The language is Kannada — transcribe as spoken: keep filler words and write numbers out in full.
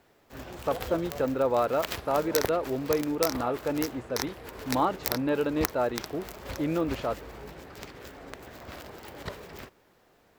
ಸಪ್ತಮಿ ಚಂದ್ರವಾರ ಸಾವಿರದ ಒಂಬೈನೂರ ನಾಲ್ಕನೇ ಇಸವಿ ಮಾರ್ಚ್ ಹನ್ನೆರಡನೇ ತಾರೀಕು ಇನ್ನೊಂದು ಶಾತ್